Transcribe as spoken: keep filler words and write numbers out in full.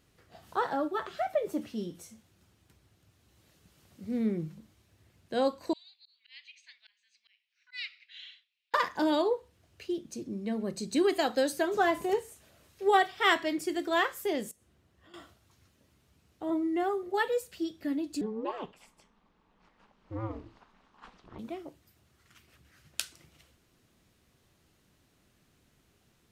Uh-oh, what happened to Pete? Hmm. The cool magic sunglasses went crack. Uh-oh. Pete didn't know what to do without those sunglasses. What happened to the glasses? Oh no, what is Pete gonna do next? Hmm. Find out.